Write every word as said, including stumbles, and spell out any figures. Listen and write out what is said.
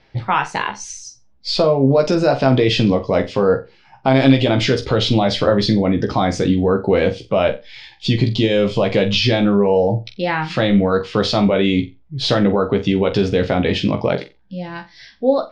process. So what does that foundation look like for, and again, I'm sure it's personalized for every single one of the clients that you work with, but if you could give like a general yeah. framework for somebody starting to work with you, what does their foundation look like? Yeah. Well,